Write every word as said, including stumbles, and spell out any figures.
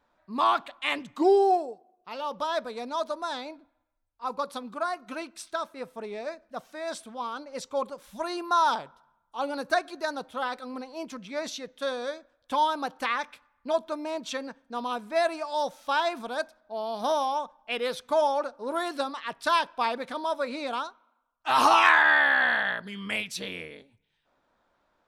Mock and ghoul. Hello, baby, you know what I mean? I've got some great Greek stuff here for you. The first one is called free mode. I'm going to take you down the track. I'm going to introduce you to Time Attack, not to mention now my very old favorite. Uh-huh, it is called Rhythm Attack, baby. Come over here, huh? Aha, me matey.